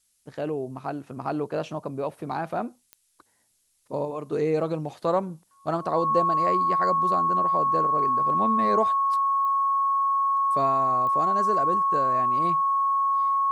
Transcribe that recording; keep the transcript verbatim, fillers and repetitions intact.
تخيلوا محل في المحل وكده عشان هو كان بيقف فيه معاه، فاهم؟ فهو برضه ايه راجل محترم، وانا متعود دايما ايه اي حاجه تبوظ عندنا اروح اوديها للراجل ده. فالمهم ايه رحت، ف... فانا نازل قابلت يعني ايه